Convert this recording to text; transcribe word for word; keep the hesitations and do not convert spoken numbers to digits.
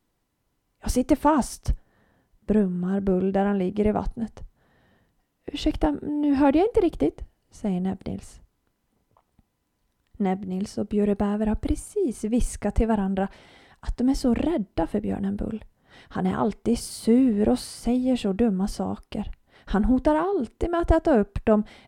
Jag sitter fast, brummar Bull där han ligger i vattnet. Ursäkta, nu hörde jag inte riktigt, säger Näbbnils. Näbbnils och Björrebäver har precis viskat till varandra att de är så rädda för björnen Bull. Han är alltid sur och säger så dumma saker. Han hotar alltid med att äta upp dem